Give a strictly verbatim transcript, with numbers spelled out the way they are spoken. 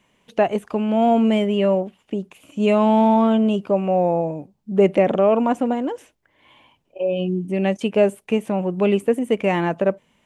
Está- es como medio ficción y como de terror más o menos, eh, de unas chicas que son futbolistas y se quedan atrapadas